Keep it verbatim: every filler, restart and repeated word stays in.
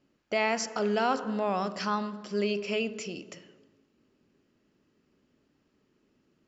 That's a lot more complicated.